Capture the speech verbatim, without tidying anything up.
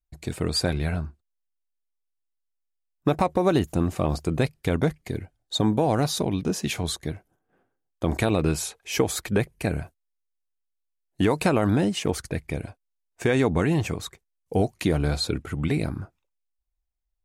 mycket för att sälja den. När pappa var liten fanns det deckarböcker som bara såldes i kiosker. De kallades kioskdeckare. Jag kallar mig kioskdeckare, för jag jobbar i en kiosk och jag löser problem.